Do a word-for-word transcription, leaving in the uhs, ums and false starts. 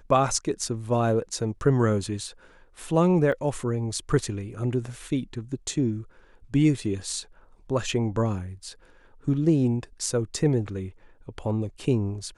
baskets of violets and primroses flung their offerings prettily under the feet of the two beauteous, blushing brides, who leaned so timidly upon the king's